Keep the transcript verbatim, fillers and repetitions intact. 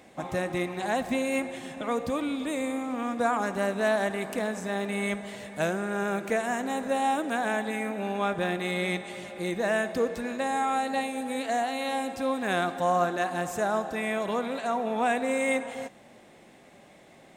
معتد أثيم عتل بعد ذلك زنيم أن كان ذا مال وبنين إذا تتلى عليه آياتنا قال أساطير الأولين